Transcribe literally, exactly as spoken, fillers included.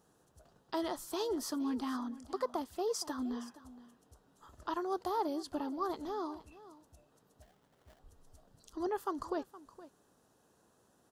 And a thing somewhere down. Look at that face down there. I don't know what that is, but I want it now. I wonder if I'm quick.